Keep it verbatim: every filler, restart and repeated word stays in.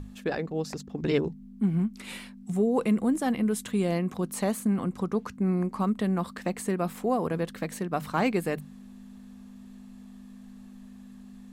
ein großes Problem. Mhm. Wo in unseren industriellen Prozessen und Produkten kommt denn noch Quecksilber vor oder wird Quecksilber freigesetzt?